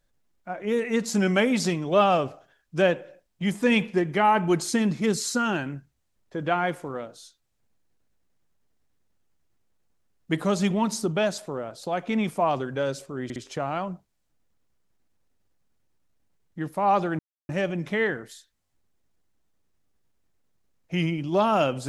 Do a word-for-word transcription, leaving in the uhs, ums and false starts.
Uh, it, it's an amazing love that you think that God would send His Son to die for us. Because He wants the best for us, like any father does for his child. Your Father in heaven cares. He loves